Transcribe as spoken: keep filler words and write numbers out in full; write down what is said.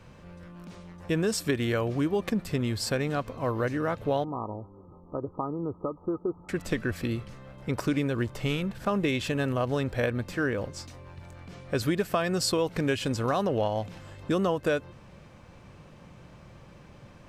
In this video, we will continue setting up our ReadyRock wall model by defining the subsurface stratigraphy, including the retained foundation and leveling pad materials. As we define the soil conditions around the wall, you'll note that